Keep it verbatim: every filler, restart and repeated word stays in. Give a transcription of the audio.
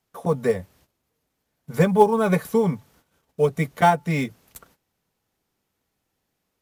δέχονται. Δεν μπορούν να δεχθούν ότι κάτι